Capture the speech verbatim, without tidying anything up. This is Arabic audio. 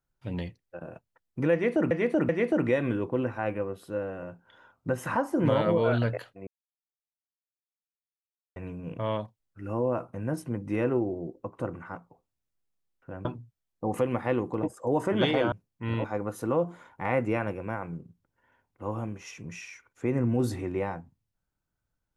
يعني جلاديتور جلاديتور جلاديتور جامد وكل حاجة، بس آه، بس حاسس ان ما هو بقول لك. يعني اه. اللي هو الناس مدياله اكتر من حقه، فاهم؟ هو فيلم حلو وكل، هو فيلم ليه حلو يعني؟ وكل امم. حاجة، بس اللي هو عادي يعني يا جماعة، اللي هو مش مش فين المذهل يعني.